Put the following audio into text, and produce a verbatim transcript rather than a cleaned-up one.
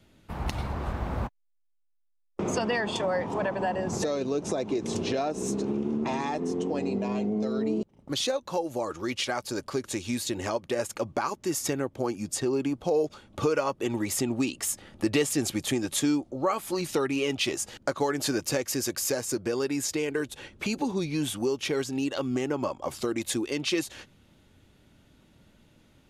So they're short, whatever that is. So it looks like it's just ads twenty-nine thirty. Michelle Kovard reached out to the Click to Houston help desk about this CenterPoint utility pole put up in recent weeks. The distance between the two, roughly thirty inches. According to the Texas accessibility standards, people who use wheelchairs need a minimum of thirty-two inches